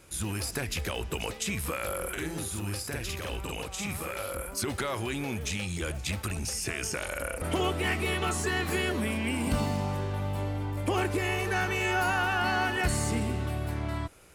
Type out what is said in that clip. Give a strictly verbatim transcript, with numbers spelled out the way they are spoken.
Zoestética Automotiva. Zoestética Automotiva. Seu carro em um dia de princesa. O que é que você viu em mim? Por que ainda me olha assim?